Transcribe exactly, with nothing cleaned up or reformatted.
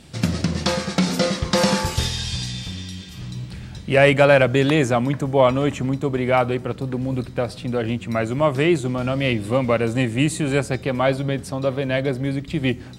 E aí galera, beleza? Muito boa noite, muito obrigado aí para todo mundo que está assistindo a gente mais uma vez. O meu nome é Ivan Baras Nevícios e essa aqui é mais uma edição da Venegas Music T V.